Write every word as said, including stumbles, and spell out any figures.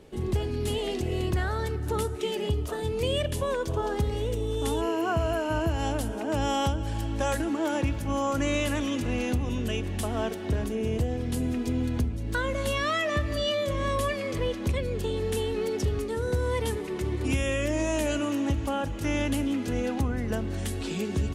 தடுமாறி போனேன் அன்றே உன்னை பார்த்த நேரம் அடையாளம் இல்ல ஒன்றை கண்டேன் நெஞ்சின் தூரம் ஏன் உன்னை பார்த்தேன் என்றே உள்ளம் கேள்வி